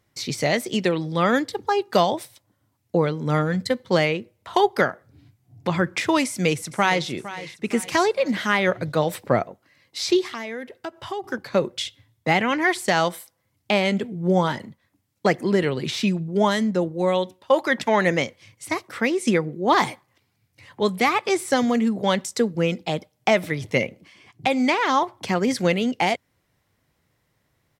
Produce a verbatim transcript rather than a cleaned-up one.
She says, either learn to play golf or learn to play poker. Well, her choice may surprise you because Kelly didn't hire a golf pro. She hired a poker coach, bet on herself, and won. Like literally, she won the World Poker Tournament. Is that crazy or what? Well, that is someone who wants to win at everything. And now Kelly's winning at